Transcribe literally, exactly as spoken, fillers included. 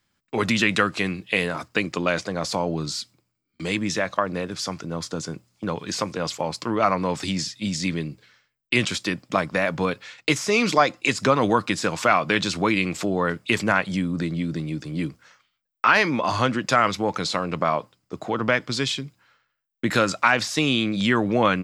or D J Durkin, and I think the last thing I saw was maybe Zach Arnett if something else doesn't, you know, if something else falls through. I don't know if he's he's even interested like that, but it seems like it's going to work itself out. They're just waiting for, if not you, then you, then you, then you. I'm a hundred times more concerned about the quarterback position because I've seen year one,